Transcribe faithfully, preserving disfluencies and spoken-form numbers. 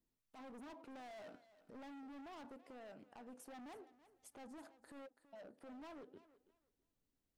Par exemple, euh, l'alignement avec, euh, avec soi-même, c'est-à-dire que, euh, que moi,